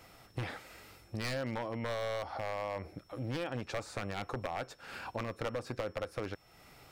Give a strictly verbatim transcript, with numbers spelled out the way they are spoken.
Nie. Nie, m, m, nie je ani čas sa nejako báť. Ono treba si to aj predstaviť, že